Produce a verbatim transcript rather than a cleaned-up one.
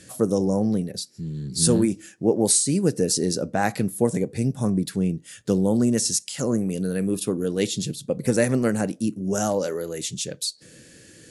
for the loneliness. Mm-hmm. So we, what we'll see with this is a back and forth, like a ping pong between the loneliness is killing me. And then I move toward relationships, but because I haven't learned how to eat well at relationships.